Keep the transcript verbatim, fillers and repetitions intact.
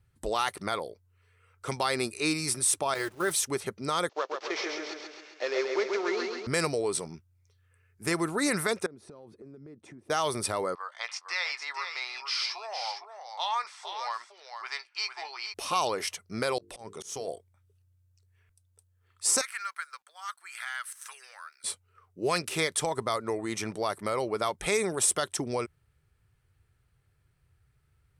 black metal, combining eighties-inspired riffs with hypnotic repetitions and a wintry minimalism. They would reinvent themselves in the mid two thousands, however, and today they remain strong, on form, with an equally polished metal punk assault. Second up in the block, we have Thorns. One can't talk about Norwegian black metal without paying respect to one